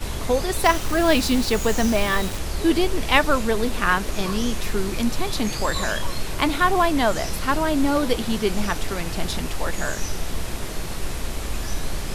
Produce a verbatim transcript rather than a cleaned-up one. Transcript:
cul-de-sac relationship with a man who didn't ever really have any true intention toward her. And how do I know this? How do I know that he didn't have true intention toward her?